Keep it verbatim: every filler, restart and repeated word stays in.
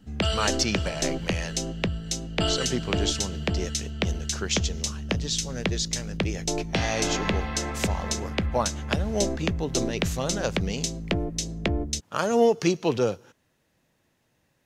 My tea bag, man. Some people just want to dip it in the Christian life. I just want to just kind of be a casual follower. Why? I don't want people to make fun of me. I don't want people to